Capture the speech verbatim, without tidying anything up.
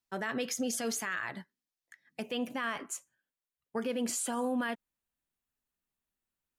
Oh, that makes me so sad. I think that we're giving so much